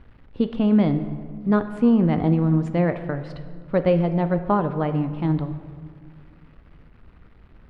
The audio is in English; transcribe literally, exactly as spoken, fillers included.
He came in, not seeing that anyone was there at first, for they had never thought of lighting a candle.